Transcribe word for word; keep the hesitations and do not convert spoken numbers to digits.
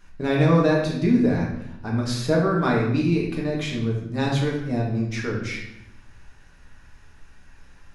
And I know that to do that, I must sever my immediate connection with Nazareth Avenue Church.